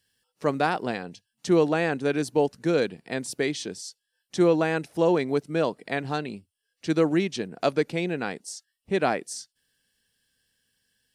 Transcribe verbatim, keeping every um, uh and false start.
from that land to a land that is both good and spacious, to a land flowing with milk and honey, to the region of the Canaanites, Hittites,